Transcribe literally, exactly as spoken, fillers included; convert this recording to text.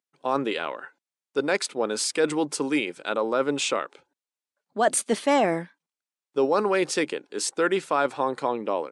On the hour. The next one is scheduled to leave at eleven sharp. What's the fare? The one-way ticket is thirty-five Hong Kong dollars.